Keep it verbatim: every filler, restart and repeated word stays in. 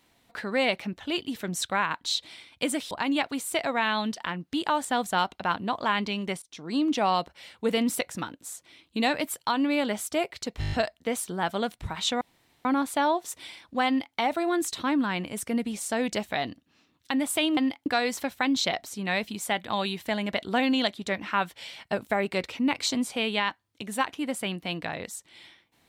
career completely from scratch is a and yet we sit around and beat ourselves up about not landing this dream job within six months. You know, it's unrealistic to put this level of pressure on ourselves when everyone's timeline is going to be so different. And the same goes for friendships. You know, if you said, oh, you're feeling a bit lonely, like you don't have a very good connections here yet, exactly the same thing goes.